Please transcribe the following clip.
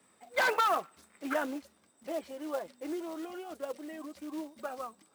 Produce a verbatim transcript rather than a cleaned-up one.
Jàngbọ̀n ìyá mi bẹ́ẹ̀ ṣe rí wa èmi ni olórí ọ̀dọ́ abúlé irú irú bàbá